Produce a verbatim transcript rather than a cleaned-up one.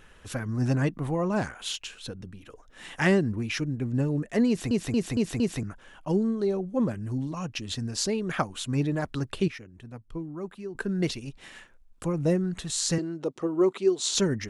"The family the night before last," said the Beetle, "and we shouldn't have known anything, anything, anything, anything. Only a woman who lodges in the same house made an application to the parochial committee for them to send the parochial surgeon